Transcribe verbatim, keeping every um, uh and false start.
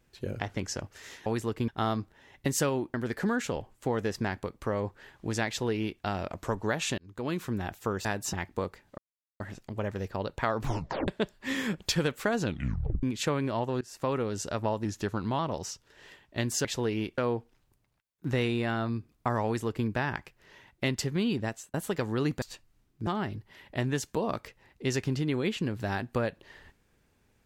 Yeah. I think so. Always looking. Um, and so remember the commercial for this MacBook Pro was actually uh, a progression going from that first ad MacBook or whatever they called it, PowerPoint, to the present, showing all those photos of all these different models. And so actually, so they um, are always looking back. And to me, that's that's like a really best sign. And this book is a continuation of that, but